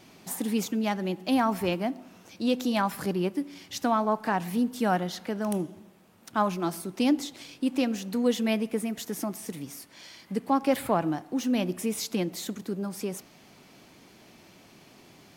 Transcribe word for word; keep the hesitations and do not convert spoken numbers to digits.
serviços, nomeadamente em Alvega e aqui em Alferrarede. Estão a alocar vinte horas cada um aos nossos utentes e temos duas médicas em prestação de serviço. De qualquer forma, os médicos existentes, sobretudo na U C S